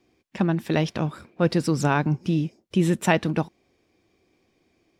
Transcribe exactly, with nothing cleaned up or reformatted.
kann man vielleicht auch heute so sagen, die diese Zeitung doch